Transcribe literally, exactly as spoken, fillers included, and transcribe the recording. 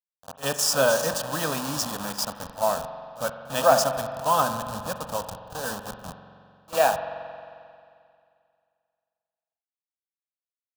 It's uh, it's really easy to make something hard, but making right. something fun and difficult is very different. Yeah.